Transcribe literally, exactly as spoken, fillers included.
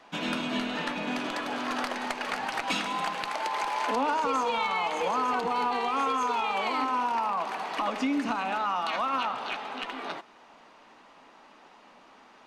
哇！谢谢，谢谢小妹妹，谢谢。哇，好精彩啊！哇！